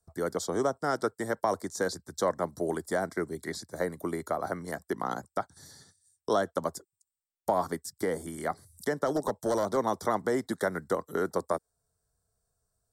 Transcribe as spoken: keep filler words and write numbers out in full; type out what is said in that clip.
Jos on hyvät näytöt, niin he palkitsee sitten Jordan Poolit ja Andrew Wigginsit, ja he ei niin kuin liikaa lähde miettimään, että laittavat pahvit kehiin. Ja kentän ulkopuolella Donald Trump ei tykännyt do, tota,